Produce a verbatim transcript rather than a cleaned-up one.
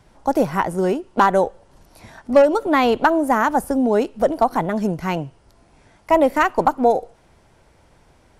có thể hạ dưới ba độ. Với mức này, băng giá và sương muối vẫn có khả năng hình thành. Các nơi khác của Bắc Bộ